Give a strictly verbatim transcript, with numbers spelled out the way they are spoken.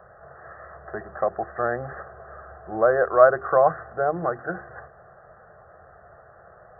Take a couple strings, lay it right across them like this.